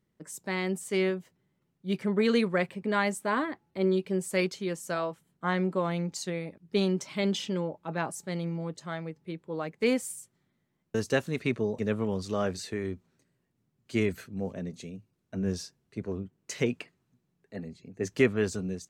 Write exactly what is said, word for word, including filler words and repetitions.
expansive, you can really recognize that and you can say to yourself, I'm going to be intentional about spending more time with people like this. There's definitely people in everyone's lives who give more energy, and there's people who take energy. There's givers and there's